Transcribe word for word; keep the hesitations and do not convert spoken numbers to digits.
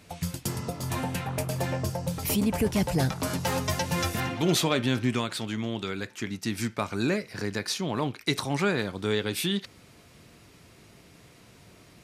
Philippe Le Caplin. Bonsoir et bienvenue dans Accent du Monde, l'actualité vue par les rédactions en langue étrangère de R F I.